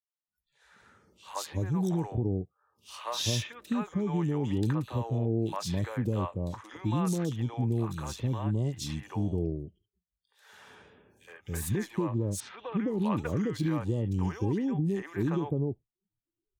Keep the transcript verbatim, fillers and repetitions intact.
初めの頃、ハッシュタグの読み方を間違えた車好きの中島一郎。メッセージは、スバルワンダフルジャーニー土曜日の映画化の